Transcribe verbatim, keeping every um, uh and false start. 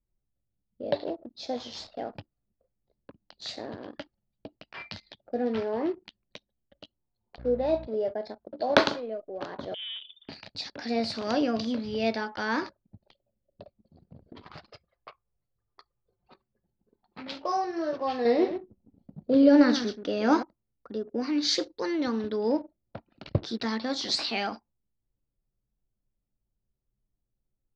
얘도 붙여주세요. 자, 그러면 그래도 얘가 자꾸 떨어지려고 하죠. 자, 그래서 여기 위에다가 무거운 물건을 올려놔 줄게요. 그리고 한 십 분 정도 기다려 주세요.